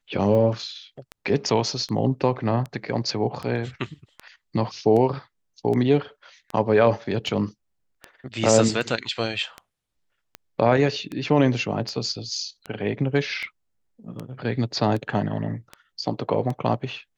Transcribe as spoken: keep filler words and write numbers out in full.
Ja, es geht so. Es ist Montag, ne? Die ganze Woche noch vor, vor mir. Aber ja, wird schon. Wie ist das Ähm, Wetter eigentlich bei euch? ah, ja, ich, ich wohne in der Schweiz, das ist regnerisch. Äh, Regnerzeit, keine Ahnung. Sonntagabend, glaube ich.